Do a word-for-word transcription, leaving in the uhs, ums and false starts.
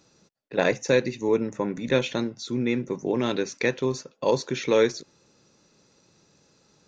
Gleichzeitig wurden vom Widerstand zunehmend Bewohner des Ghettos ausgeschleust.